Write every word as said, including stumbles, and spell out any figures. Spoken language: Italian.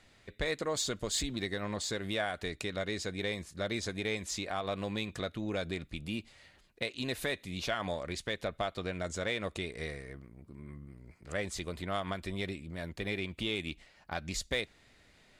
Petros, è possibile che non osserviate che la resa di Renzi, la resa di Renzi alla nomenclatura del P D? Eh, in effetti, diciamo, rispetto al patto del Nazareno che eh, Renzi continuava a mantenere, mantenere in piedi a dispetto